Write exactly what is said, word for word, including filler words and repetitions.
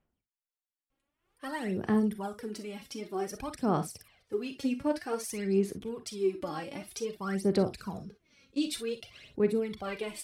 Hello and welcome to the F T Advisor podcast, the weekly podcast series brought to you by F T advisor dot com. Each week, we're joined by a guest